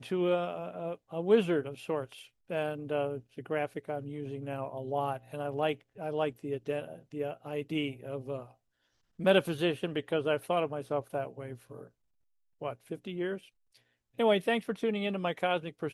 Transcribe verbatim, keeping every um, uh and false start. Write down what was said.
to a, a, a wizard of sorts, and uh, it's a graphic I'm using now a lot. And I like I like the the I D of a metaphysician because I've thought of myself that way for what fifty years. Anyway, thanks for tuning into my Cosmic Perspective.